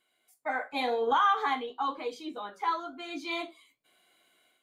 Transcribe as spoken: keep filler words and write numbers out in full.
Her in-law, honey. Okay, she's on television.